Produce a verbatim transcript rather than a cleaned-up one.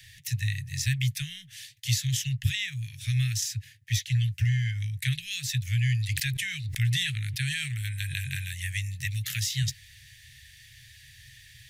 Des, des habitants qui s'en sont pris au Hamas, puisqu'ils n'ont plus aucun droit. C'est devenu une dictature, on peut le dire, à l'intérieur. Il y avait une démocratie.